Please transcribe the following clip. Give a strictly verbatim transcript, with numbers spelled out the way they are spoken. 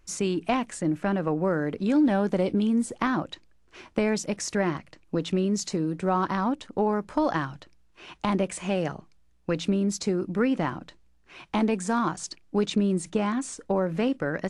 see X in front of a word, you'll know that it means out. There's extract, which means to draw out or pull out, and exhale, which means to breathe out, and exhaust, which means gas or vapor